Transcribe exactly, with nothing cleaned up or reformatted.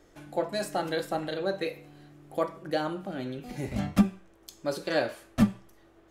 chordnya standar-standar banget ya. Chord gampang anjing. Masuk ke ref.